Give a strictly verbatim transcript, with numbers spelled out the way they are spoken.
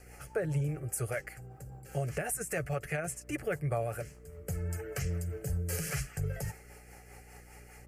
Berlin und zurück. Und das ist der Podcast Die Brückenbauerin.